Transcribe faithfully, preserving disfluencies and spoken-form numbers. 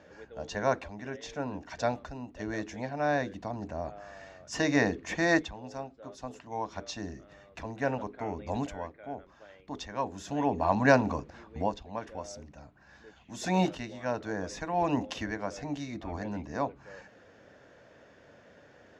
제가 경기를 치른 가장 큰 대회 중에 하나이기도 합니다. 세계 최정상급 선수들과 같이 경기하는 것도 너무 좋았고 또 제가 우승으로 마무리한 것 뭐 정말 좋았습니다. 우승이 계기가 돼 새로운 기회가 생기기도 했는데요.